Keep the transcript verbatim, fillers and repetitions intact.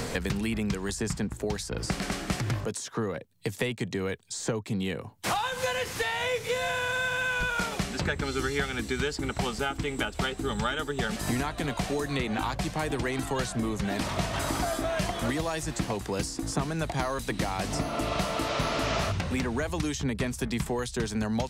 have been leading the resistant forces. But screw it. If they could do it, so can you. I'm gonna save you! This guy comes over here, I'm gonna do this, I'm gonna pull a zafting bats right through him, right over here. You're not gonna coordinate and occupy the rainforest movement, realize it's hopeless, summon the power of the gods, lead a revolution against the deforesters and their multi